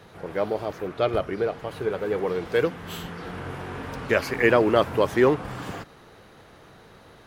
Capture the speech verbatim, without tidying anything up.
Porque vamos a afrontar la primera fase de la calle Guardentero, que era una actuación